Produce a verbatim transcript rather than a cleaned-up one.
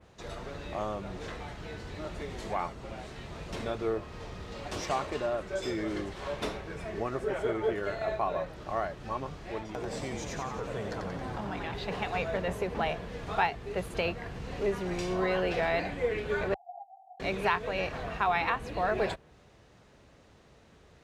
Um, wow. Another chalk it up to wonderful food here at Apollo. All right, Mama, what do you have this huge chocolate thing coming? Oh my gosh, I can't wait for the souffle. But the steak was really good. It was exactly how I asked for, which